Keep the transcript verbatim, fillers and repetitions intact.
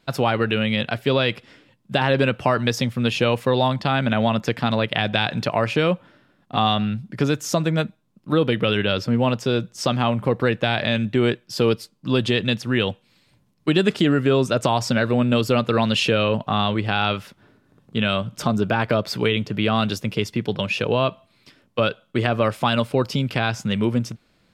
That's why we're doing it. I feel like that had been a part missing from the show for a long time, and I wanted to kind of like add that into our show um, because it's something that Real Big Brother does, and we wanted to somehow incorporate that and do it so it's legit and it's real. We did the key reveals. That's awesome. Everyone knows they're not they're on the show. Uh, we have, you know, tons of backups waiting to be on just in case people don't show up. But we have our final fourteen cast, and they move into